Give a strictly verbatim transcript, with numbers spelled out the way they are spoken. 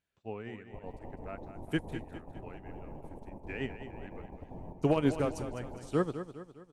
employee, and I'll take it back to the fifteen-year employee, maybe not the fifteen-day employee, but the one who's got some length of service.